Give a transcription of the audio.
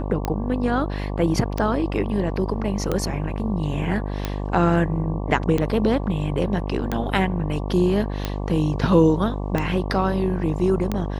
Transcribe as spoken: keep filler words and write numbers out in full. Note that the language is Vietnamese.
đồ cũng mới nhớ. Tại vì sắp tới kiểu như là tôi cũng đang sửa soạn lại cái nhà, uh, đặc biệt là cái bếp nè, để mà kiểu nấu ăn này kia. Thì thường á bà hay coi review để mà